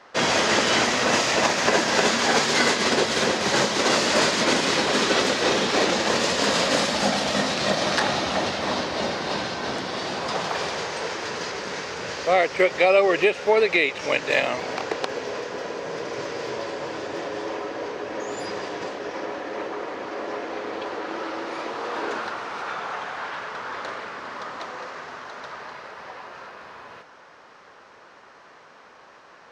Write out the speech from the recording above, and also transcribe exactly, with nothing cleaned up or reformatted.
Fire truck got over just before the gates went down.